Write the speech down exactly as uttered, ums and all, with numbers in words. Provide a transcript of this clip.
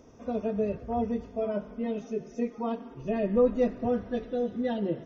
To, żeby stworzyć po raz pierwszy przykład, że ludzie w Polsce chcą zmiany.